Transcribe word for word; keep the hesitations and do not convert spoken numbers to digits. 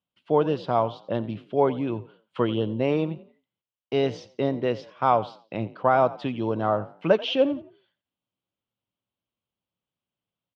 for this house and before you, for your name is in this house, and cry out to you in our affliction